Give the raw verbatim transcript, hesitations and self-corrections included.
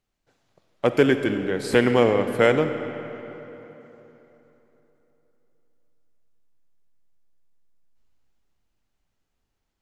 قتلت السينما فعلا.